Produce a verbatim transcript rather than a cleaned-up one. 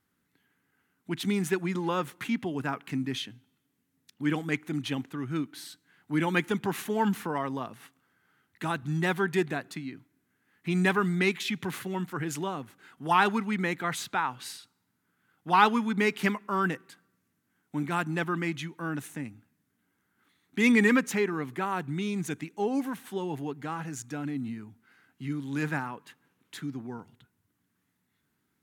which means that we love people without condition. We don't make them jump through hoops. We don't make them perform for our love. God never did that to you. He never makes you perform for his love. Why would we make our spouse? Why would we make him earn it when God never made you earn a thing? Being an imitator of God means that the overflow of what God has done in you, you live out to the world.